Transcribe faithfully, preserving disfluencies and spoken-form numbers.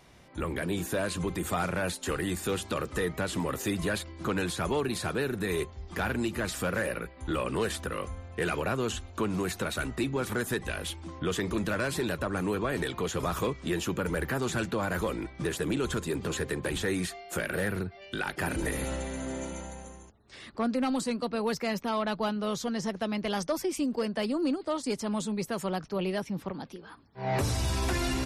Longanizas, butifarras, chorizos, tortetas, morcillas, con el sabor y saber de Cárnicas Ferrer, lo nuestro. Elaborados con nuestras antiguas recetas. Los encontrarás en la Tabla Nueva en el Coso Bajo y en Supermercados Alto Aragón. Desde mil ochocientos setenta y seis, Ferrer, la carne. Continuamos en COPE Huesca a esta hora cuando son exactamente las doce y cincuenta y un minutos y echamos un vistazo a la actualidad informativa.